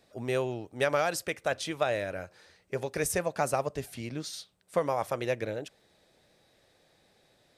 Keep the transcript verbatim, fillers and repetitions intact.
O meu, minha maior expectativa era, eu vou crescer, vou casar, vou ter filhos, formar uma família grande.